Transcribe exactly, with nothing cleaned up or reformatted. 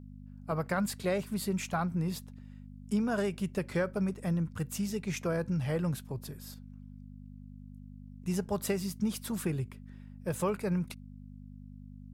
Aber ganz gleich, wie sie entstanden ist, immer reagiert der Körper mit einem präzise gesteuerten Heilungsprozess. Dieser Prozess ist nicht zufällig, er folgt einem